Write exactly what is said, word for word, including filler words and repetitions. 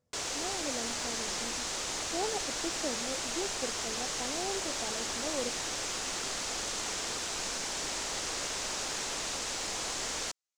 போன எபிசோட்ல இதே பொருட்கள்ல பன்னிரண்டு தலைப்புல ஒரு